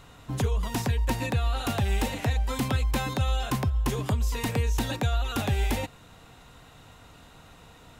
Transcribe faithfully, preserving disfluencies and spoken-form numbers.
जो हमसे टकराए है कोई माइका लाल, जो हमसे रेस लगाए।